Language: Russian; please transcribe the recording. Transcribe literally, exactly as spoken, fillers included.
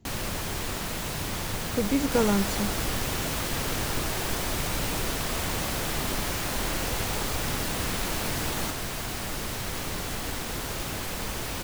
убить голландца.